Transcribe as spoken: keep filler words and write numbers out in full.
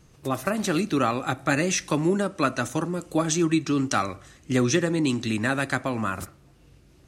La franja litoral apareix com una plataforma quasi horitzontal, lleugerament inclinada cap al mar.